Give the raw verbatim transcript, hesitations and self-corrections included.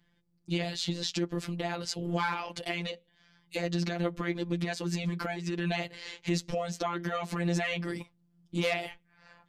Yeah, she's a stripper from Dallas. Wild, ain't it? Yeah, just got her pregnant, but guess what's even crazier than that? His porn star girlfriend is angry. Yeah.